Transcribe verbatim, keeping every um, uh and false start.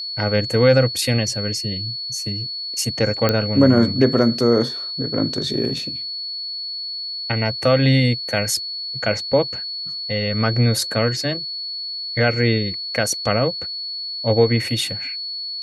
A ver, te voy a dar opciones a ver si, si, si te recuerda algún Bueno, de nombre. pronto, de pronto sí, ahí sí. Anatoly Kars- Karspov, eh, Magnus Carlsen, Garry Kasparov o Bobby Fischer.